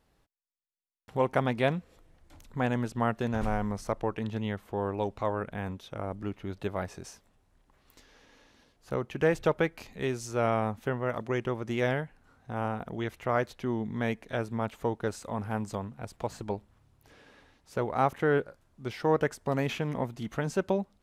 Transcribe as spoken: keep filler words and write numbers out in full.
Welcome again. My name is Martin and I'm a support engineer for low power and uh, Bluetooth devices. So today's topic is uh, firmware upgrade over the air. Uh, we have tried to make as much focus on hands-on as possible. So after the short explanation of the principle,